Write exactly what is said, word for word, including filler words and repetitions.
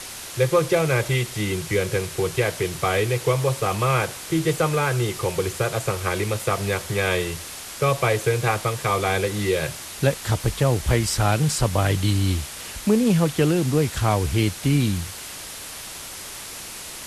และพวกเจ้าหน้าที่จีนเตือนถึงผลที่อาจเป็นไปในความบ่สามารถที่จะชำระหนี้ของบริษัทอสังหาริมทรัพย์ยักษ์ใหญ่ต่อไปเชิญทานฟังข่าวรายละเอียดและข้าพเจ้าไพศาลสบายดีมื้อนี้เฮาจะเริ่มด้วยข่าวเฮตี้